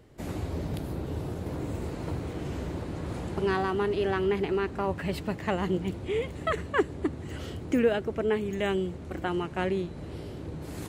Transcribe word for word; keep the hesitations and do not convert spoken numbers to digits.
Pengalaman hilang nih nek Makau guys, bakalan nih. Dulu aku pernah hilang pertama kali